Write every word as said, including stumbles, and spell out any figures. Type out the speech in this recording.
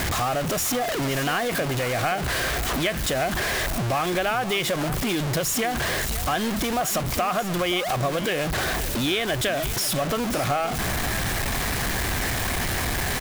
भारतस्य निर्णायकविजयः यच्च बाङ्ग्लादेशमुक्तियुद्धस्य अन्तिमसप्ताहद्वये अभवत्, येन च स्वतन्त्रः